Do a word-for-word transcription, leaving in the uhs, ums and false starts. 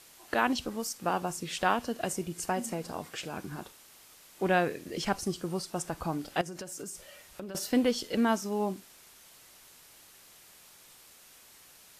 gar nicht bewusst war, was sie startet, als sie die zwei Zelte aufgeschlagen hat. Oder ich habe es nicht gewusst, was da kommt. Also das ist, und das finde ich immer so,